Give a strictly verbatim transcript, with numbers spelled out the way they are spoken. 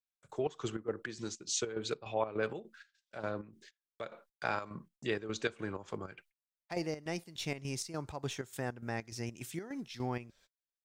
of course, because we've got a business that serves at the higher level. Um, but um, yeah, there was definitely an offer made. Hey there, Nathan Chan here, C E O and publisher of Founder Magazine. If you're enjoying